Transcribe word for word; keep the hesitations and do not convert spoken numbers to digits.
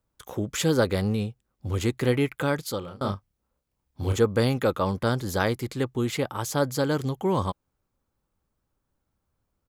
खुबश्या जाग्यांनी म्हजें क्रेडिट कार्ड चलना. म्हज्या बँक अकावंटांत जाय तितले पयशे आसात जाल्यार नकळो हांव.